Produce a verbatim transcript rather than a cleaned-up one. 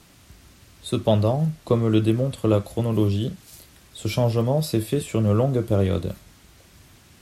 Cependant, comme le démontre la chronologie, ce changement s'est fait sur une longue période.